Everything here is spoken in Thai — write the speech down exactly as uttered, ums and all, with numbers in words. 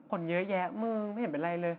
คนเยอะแยะมึงไม่เห็นเป็นไรเลย